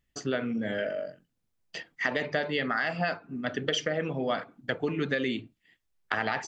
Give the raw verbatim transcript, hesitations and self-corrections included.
مثلا حاجات تانية معاها ما تبقاش فاهم هو ده كله ده ليه، على عكس